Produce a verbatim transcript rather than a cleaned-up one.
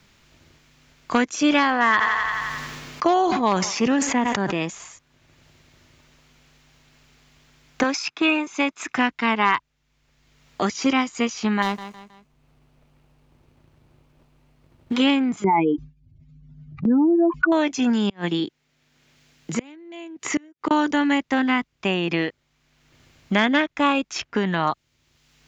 こちらは広報城里です。都市建設課からお知らせします。現在、道路工事により全面通行止めとなっているななかい地区の